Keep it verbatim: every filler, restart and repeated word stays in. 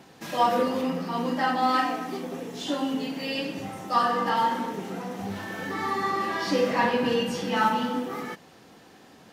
তরুণ ক্ষমতাময় সঙ্গীতের করতাল সেখানে পেয়েছি আমি